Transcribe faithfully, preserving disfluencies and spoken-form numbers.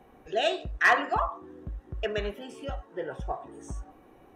ley, algo en beneficio de los jóvenes.